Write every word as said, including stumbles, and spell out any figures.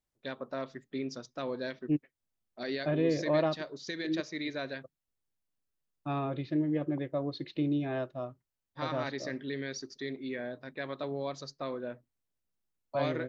क्या पता फिफ्टीन सस्ता हो जाए, फिफ्टीन या अरे उससे भी और आप, अच्छा, उससे भी अच्छा सीरीज आ जाए। हाँ रिसेंट में भी आपने देखा वो सिक्सटीन ही आया था हाँ हाँ, पचास का। रिसेंटली में सिक्सटीन ई आया था, क्या पता वो और सस्ता हो जाए। और अरे